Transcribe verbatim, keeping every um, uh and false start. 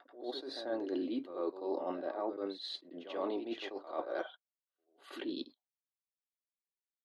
also sang the lead vocal on the album's Johnny Mitchell cover, "For Free".